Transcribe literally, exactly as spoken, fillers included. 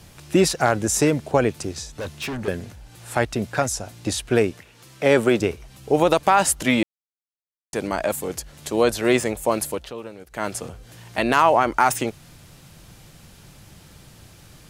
These are the same qualities that children fighting cancer display every day. Over the past three years, I did my effort towards raising funds for children with cancer, and now I'm asking